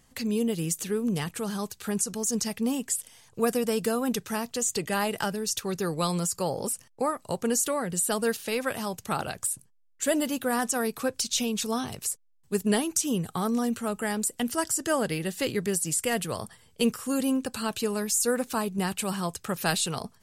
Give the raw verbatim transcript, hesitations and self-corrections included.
communities through natural health principles and techniques, whether they go into practice to guide others toward their wellness goals or open a store to sell their favorite health products. Trinity grads are equipped to change lives. With nineteen online programs and flexibility to fit your busy schedule, including the popular Certified Natural Health Professional.